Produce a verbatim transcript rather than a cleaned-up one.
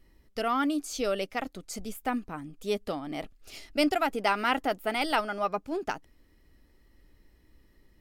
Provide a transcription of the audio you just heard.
elettronici o le cartucce di stampanti e toner. Bentrovati da Marta Zanella a una nuova puntata.